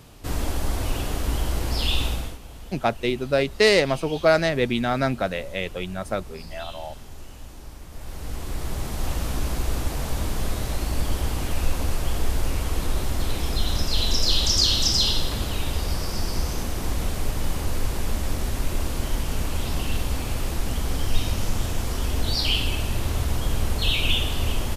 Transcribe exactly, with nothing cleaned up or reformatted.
買っていただいて、まあ、そこからね、ウェビナーなんかで、えっと、インナーサークルにね、あの、